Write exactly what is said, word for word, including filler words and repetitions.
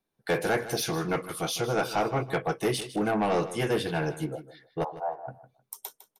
Que tracta sobre una professora de Harvard que pateix una malaltia degenerativa, l'Alzheimer.